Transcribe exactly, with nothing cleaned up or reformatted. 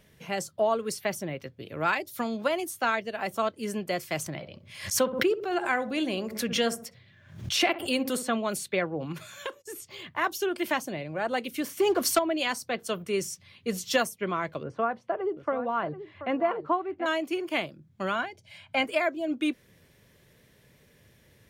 has always fascinated me, right? From when it started, I thought, isn't that fascinating? So people are willing to just check into someone's spare room. It's absolutely fascinating, right? Like if you think of so many aspects of this, it's just remarkable. So I've studied it for a while. And then COVID nineteen came, right? And Airbnb